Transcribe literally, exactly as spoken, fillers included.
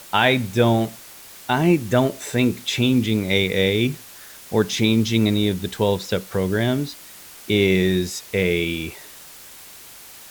I don't, I don't think changing A A or changing any of the twelve-step programs is a